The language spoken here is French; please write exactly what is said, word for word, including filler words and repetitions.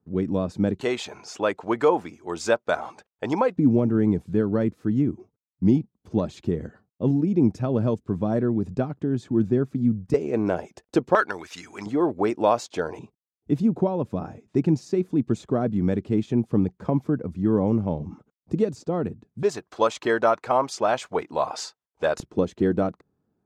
weight loss medications like Wegovy or Zepbound, and you might be wondering if they're right for you. Meet PlushCare, a leading telehealth provider with doctors who are there for you day and night to partner with you in your weight loss journey. If you qualify, they can safely prescribe you medication from the comfort of your own home. To get started, visit plushcare.com slash weight loss. That's plushcare dot com.